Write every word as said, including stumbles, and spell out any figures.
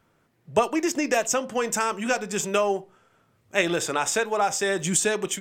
But we just need that at some point in time. You got to just know, hey, listen, I said what I said. You said what you